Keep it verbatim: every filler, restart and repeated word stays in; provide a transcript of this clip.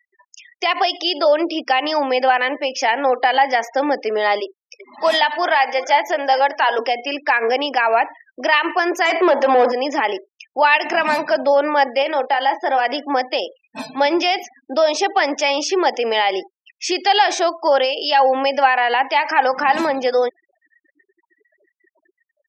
त्यापैकी दोन ठिकाणी उमेदवारांपेक्षा नोटाला जास्त मते मिळाली. कोल्हापूर राज्याच्या चंदगड तालुक्यातील कांगणी गावात ग्रामपंचायत मतमोजणी झाली. वार्ड क्रमांक दोन मध्ये नोटाला सर्वाधिक मते म्हणजेच दोनशे पंच्याऐंशी मते मिळाली. शीतल अशोक कोरे या उमेदवाराला त्या खालोखाल म्हणजे दोन